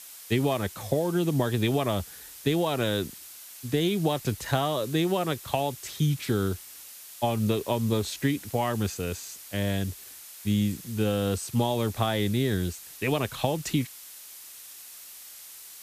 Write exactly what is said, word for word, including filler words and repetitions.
They want to corner the market. They want to, they want to, they want to tell, they want to call teacher on the, on the street pharmacists and the, the smaller pioneers. They want to call teacher